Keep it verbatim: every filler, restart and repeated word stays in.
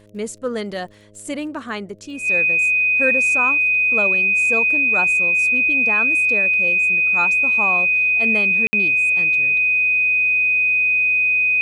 Miss Belinda, sitting behind the tea service, heard a soft, flowing, silken rustle sweeping down the staircase and across the hall, and then her niece entered.